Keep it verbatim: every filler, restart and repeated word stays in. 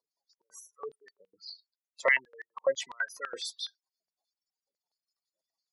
Trying to quench my thirst.